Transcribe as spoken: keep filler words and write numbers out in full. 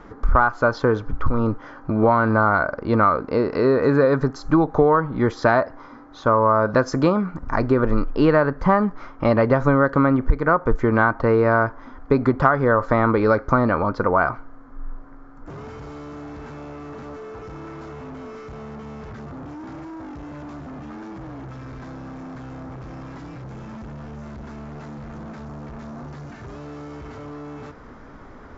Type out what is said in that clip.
processors between one, uh, you know, it, it, if it's dual core, you're set. So uh, that's the game. I give it an eight out of ten, and I definitely recommend you pick it up if you're not a uh, big Guitar Hero fan, but you like playing it once in a while.